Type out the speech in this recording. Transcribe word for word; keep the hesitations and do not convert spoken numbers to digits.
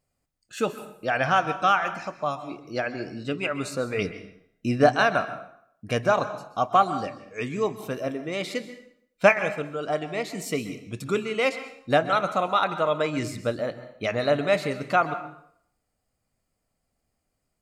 شوف يعني هذه قاعدة حطها في يعني جميع المستمعين، إذا أنا قدرت أطلع عيوب في الأنيميشن فاعرف إنه الأنيميشن سيء. بتقول لي ليش؟ لأنه أنا ترى ما أقدر أميز بال... يعني الأنيميشن إذا كان